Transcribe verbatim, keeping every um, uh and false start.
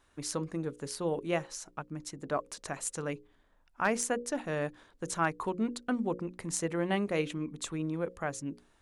Something of the sort, yes, admitted the doctor testily. I said to her that I couldn't and wouldn't consider an engagement between you at present,